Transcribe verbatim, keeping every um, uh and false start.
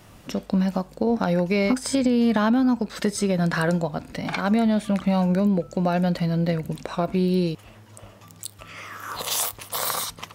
조금 해갖고 아 요게 확실히 라면하고 부대찌개는 다른 것 같아. 라면이었으면 그냥 면 먹고 말면 되는데 요거 밥이